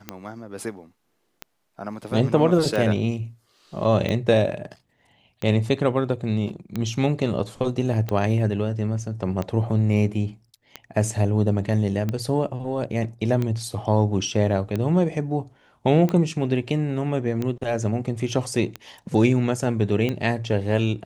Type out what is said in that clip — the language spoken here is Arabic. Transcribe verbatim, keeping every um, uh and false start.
مهما ومهما بسيبهم. انا ما متفاهم ان انت هم في برضك يعني الشارع. ايه، اه يعني انت، يعني الفكرة برضك ان مش ممكن الاطفال دي اللي هتوعيها دلوقتي مثلا طب ما تروحوا النادي اسهل وده مكان للعب، بس هو هو يعني لمة الصحاب والشارع وكده هما بيحبوه. هم ممكن مش مدركين ان هما بيعملوه ده اذى، ممكن في شخص فوقيهم مثلا بدورين قاعد شغال